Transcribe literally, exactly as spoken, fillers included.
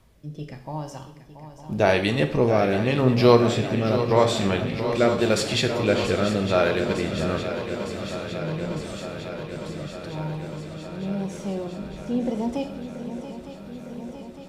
Dica cosa? Dai, vieni a provare, almeno un giorno settimana prossima, il club della schiscia ti lasceranno andare le valigie, no? Tieni presente